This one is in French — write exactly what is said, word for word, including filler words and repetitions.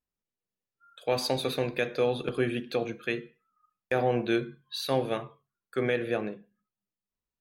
trois cent soixante-quatorze rue Victor Dupré, quarante-deux, cent vingt, Commelle-Vernay